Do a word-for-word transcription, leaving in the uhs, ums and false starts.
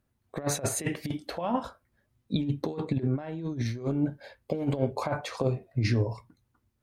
Grâce à cette victoire, il porte le maillot jaune pendant quatre jours.